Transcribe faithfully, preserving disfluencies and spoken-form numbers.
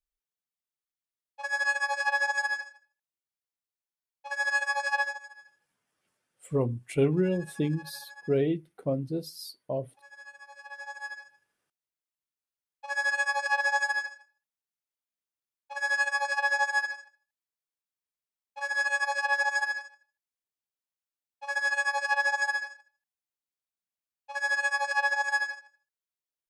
From trivial things great contests often